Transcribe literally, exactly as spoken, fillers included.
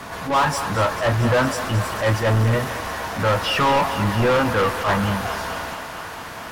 Once the evidence is examined, the show reveals the findings.